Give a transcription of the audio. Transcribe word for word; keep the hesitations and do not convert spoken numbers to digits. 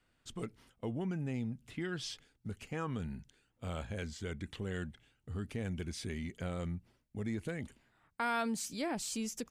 But a woman named Tierce McCammon uh, has uh, declared her candidacy. Um, what do you think? Um, yeah, she's de-